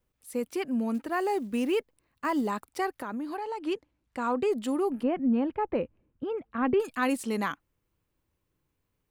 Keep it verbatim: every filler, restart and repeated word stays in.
ᱥᱮᱪᱮᱫ ᱢᱚᱱᱛᱨᱟᱞᱚᱭ ᱵᱤᱨᱤᱫ ᱟᱨ ᱞᱟᱠᱪᱟᱨ ᱠᱟᱹᱢᱤᱦᱚᱨᱟ ᱞᱟᱹᱜᱤᱫ ᱠᱟᱹᱣᱰᱤ ᱡᱩᱲᱩ ᱜᱮᱫ ᱧᱮᱞ ᱠᱟᱛᱮ ᱤᱧ ᱟᱹᱰᱤᱧ ᱟᱹᱲᱤᱥ ᱞᱮᱱᱟ ᱾